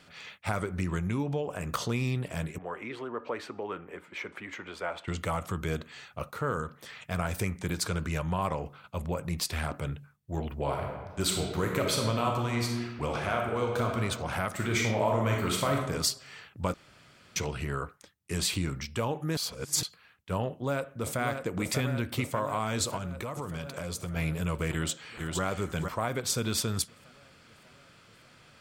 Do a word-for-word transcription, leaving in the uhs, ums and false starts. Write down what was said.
have it be renewable and clean and more easily replaceable than if should future disasters, God forbid, occur. And I think that it's going to be a model of what needs to happen worldwide. This will break up some monopolies. We'll have oil companies, we'll have traditional automakers fight this, but the potential here is huge. Don't miss it. Don't let the fact that we tend to keep our eyes on government as the main innovators rather than private citizens